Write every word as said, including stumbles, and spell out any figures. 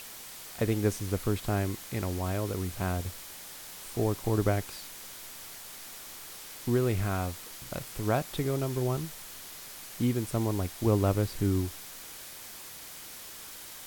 I think this is the first time in a while that we've had four quarterbacks really have a threat to go number one. Even someone like Will Levis, who